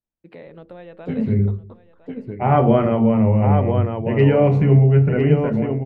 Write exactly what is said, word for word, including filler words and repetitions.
que no te vaya Sí, tarde. sí. Ah, bueno, bueno, bueno, bueno. Es que yo soy un poco extremista. Como